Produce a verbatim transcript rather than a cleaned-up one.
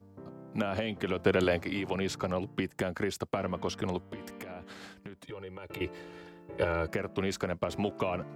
nämä henkilöt edelleenkin. Iivo Niskanen on ollut pitkään, Krista Pärmäkoski on ollut pitkään, nyt Joni Mäki, Kerttu Niskanen pääsi mukaan.